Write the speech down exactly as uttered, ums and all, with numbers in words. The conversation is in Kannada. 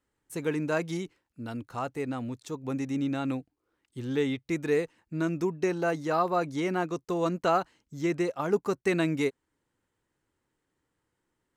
ಗಳಿಂದಾಗಿ ನನ್ ಖಾತೆನ ಮುಚ್ಚೋಕ್ ಬಂದಿದೀನಿ ನಾನು. ಇಲ್ಲೇ ಇಟ್ಟಿದ್ರೆ ನನ್ ದುಡ್ಡೆಲ್ಲ ಯಾವಾಗ್ ಏನಾಗತ್ತೋ ಅಂತ ಎದೆ ಅಳುಕತ್ತೆ ನಂಗೆ.